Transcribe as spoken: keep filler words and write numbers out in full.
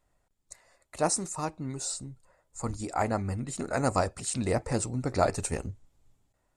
Klassenfahrten müssen von je einer männlichen und einer weiblichen Lehrperson begleitet werden.